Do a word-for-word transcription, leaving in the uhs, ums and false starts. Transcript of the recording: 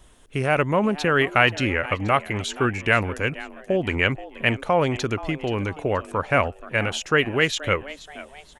He had a momentary idea of knocking Scrooge down with it, holding him, and calling to the people in the court for help and a strait waistcoat.